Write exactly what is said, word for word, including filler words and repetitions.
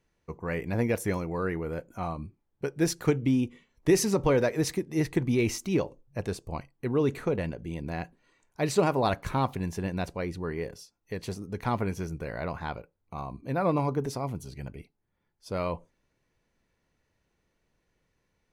so great. And I think that's the only worry with it. Um, but this could be, this is a player that this could, this could be a steal at this point. It really could end up being that. I just don't have a lot of confidence in it, and that's why he's where he is. It's just the confidence isn't there. I don't have it. Um, and I don't know how good this offense is going to be. So